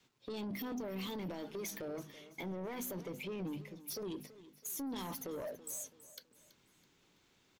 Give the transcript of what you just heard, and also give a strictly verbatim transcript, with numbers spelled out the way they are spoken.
He encountered Hannibal Gisco and the rest of the Punic fleet soon afterwards.